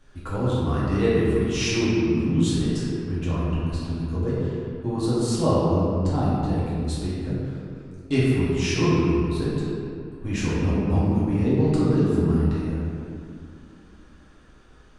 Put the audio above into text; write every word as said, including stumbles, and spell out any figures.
"Because, my dear, if we should lose it," rejoined Mister Nickleby, who was a slow and time-taking speaker, "if we should lose it, we shall no longer be able to live, my dear."